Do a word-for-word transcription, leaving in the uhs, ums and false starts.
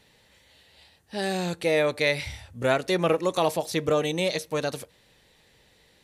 Oke, oke. Berarti menurut lu kalau Foxy Brown ini eksploitatif